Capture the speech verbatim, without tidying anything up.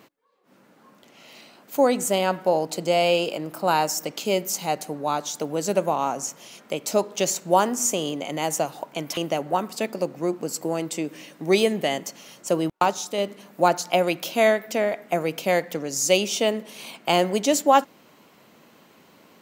For example, today in class, the kids had to watch The Wizard of Oz. They took just one scene, and as a and that one particular group was going to reinvent. So we watched it, watched every character, every characterization, and we just watched.